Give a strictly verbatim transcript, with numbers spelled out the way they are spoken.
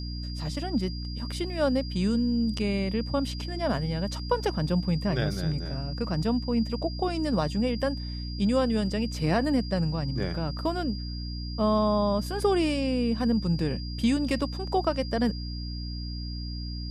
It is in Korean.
사실은 이제 혁신위원회 비윤계를 포함시키느냐 마느냐가 첫 번째 관전 포인트 아니었습니까? 네네네. 그 관전 포인트를 꼽고 있는 와중에 일단 인유한 위원장이 제안은 했다는 거 아닙니까? 네. 그거는 어, 쓴소리 하는 분들 비윤계도 품고 가겠다는